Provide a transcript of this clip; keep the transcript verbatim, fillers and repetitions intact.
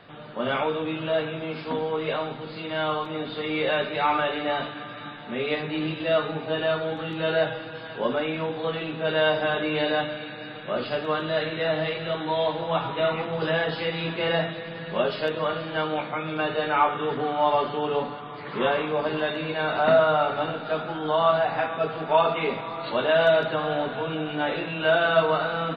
ونعوذ بالله من شرور أنفسنا ومن سيئات أعمالنا من يهده الله فلا مضل له ومن يضلل فلا هادي له وأشهد أن لا إله إلا الله وحده لا شريك له وأشهد أن محمدا عبده ورسوله يا أيها الذين آمنوا اتقوا الله حق تقاته ولا تموتن إلا وأنتم